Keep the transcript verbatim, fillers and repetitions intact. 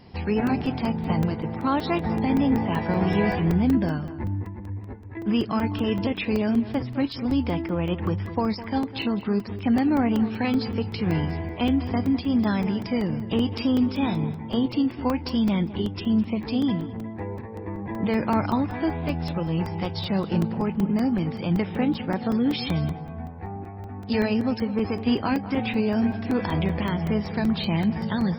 Three architects and with the project spending several years in limbo. The Arcade de Triomphe is richly decorated with four sculptural groups commemorating French victories in seventeen ninety-two, eighteen ten, eighteen fourteen and eighteen fifteen. There are also six reliefs that show important moments in the French Revolution. You're able to visit the Arc de Triomphe through underpasses from Champs-Élysées.